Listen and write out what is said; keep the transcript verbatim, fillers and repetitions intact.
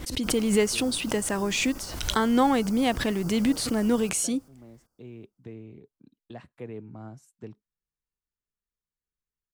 Hospitalisation suite à sa rechute, un an et demi après le début de son anorexie.